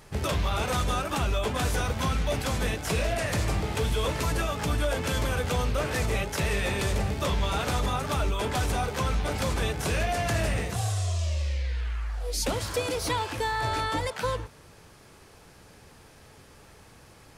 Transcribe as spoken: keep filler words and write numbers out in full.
তোমার আমার ভালোবাসার গল্প জমেছে, পুজো পুজো পুজোয় প্রেমের গন্ধ লেগেছে। তোমার আমার ভালোবাসার গল্প জমেছে। ষষ্ঠীর সকাল খুব